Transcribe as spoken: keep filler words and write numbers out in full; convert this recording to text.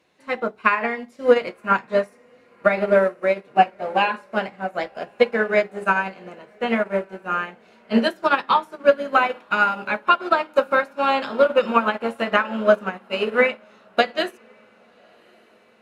type of pattern to it. It's not just regular rib like the last one. It has like a thicker rib design and then a thinner rib design. And this one I also really like. Um, I probably liked the first one a little bit more. Like I said, that one was my favorite. But this